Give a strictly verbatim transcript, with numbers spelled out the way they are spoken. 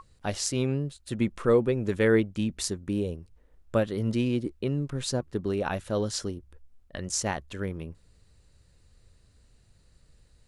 I seemed to be probing the very deeps of being, but indeed, imperceptibly I fell asleep and sat dreaming.